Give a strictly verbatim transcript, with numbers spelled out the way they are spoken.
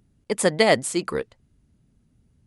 It's a dead secret.